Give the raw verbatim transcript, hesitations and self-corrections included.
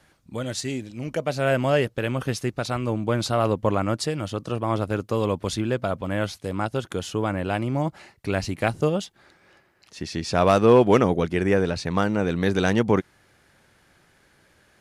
Bueno, sí, nunca pasará de moda y esperemos que estéis pasando un buen sábado por la noche. Nosotros vamos a hacer todo lo posible para poneros temazos que os suban el ánimo, clasicazos. Sí, sí, sábado, bueno, cualquier día de la semana, del mes, del año, porque